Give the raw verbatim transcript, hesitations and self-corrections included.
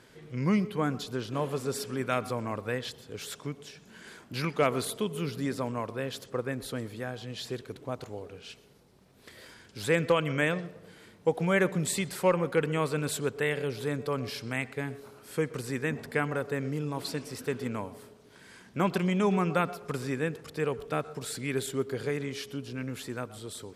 Muito antes das novas acessibilidades ao Nordeste, as scouts, deslocava-se todos os dias ao Nordeste, perdendo só em viagens cerca de quatro horas. José António Melo, ou como era conhecido de forma carinhosa na sua terra, José António Chemeca, foi presidente de Câmara até mil novecentos e setenta e nove. Não terminou o mandato de presidente por ter optado por seguir a sua carreira e estudos na Universidade dos Açores.